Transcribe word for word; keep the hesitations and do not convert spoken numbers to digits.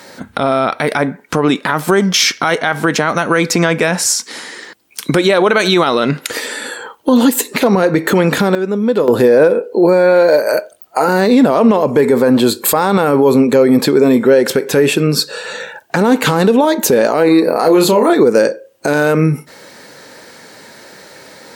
Uh, I, I'd probably average, I average out that rating, I guess. But yeah, what about you, Alan? Well, I think I might be coming kind of in the middle here, where I, you know, I'm not a big Avengers fan. I wasn't going into it with any great expectations, and I kind of liked it. I, I was all right with it. Um,